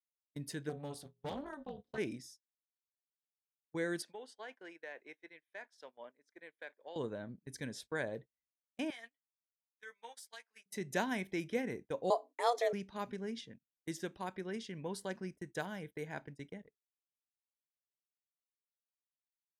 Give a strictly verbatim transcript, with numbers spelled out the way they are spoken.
into the most vulnerable place where it's most likely that if it infects someone, it's going to infect all of them. It's going to spread. And they're most likely to die if they get it. The well, elderly population is the population most likely to die if they happen to get it.